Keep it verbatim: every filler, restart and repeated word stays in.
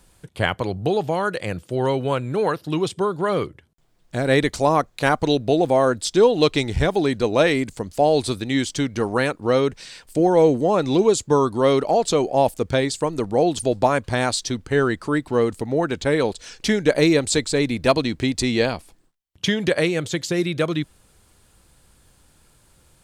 Capitol Boulevard and four oh one North Lewisburg Road. At eight o'clock, Capitol Boulevard still looking heavily delayed from Falls of the News to Durant Road. four oh one Lewisburg Road also off the pace from the Rollsville bypass to Perry Creek Road. For more details, tune to A M six eighty W P T F. Tune to A M six eighty W P T F.